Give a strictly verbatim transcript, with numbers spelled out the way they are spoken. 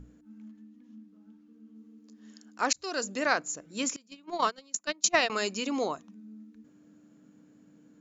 А что разбираться, если дерьмо, оно нескончаемое дерьмо.